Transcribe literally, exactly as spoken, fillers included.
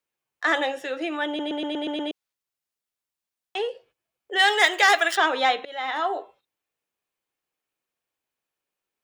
อ่านหนังสือพิมพ์วัน นี้ เรื่องนั้นกลายเป็นข่าวใหญ่ไปแล้ว